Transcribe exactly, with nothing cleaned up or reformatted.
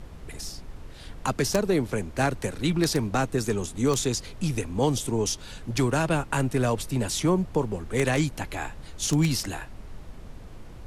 A pesar de enfrentar terribles embates de los dioses y de monstruos, lloraba ante la obstinación por volver a Ítaca, su isla.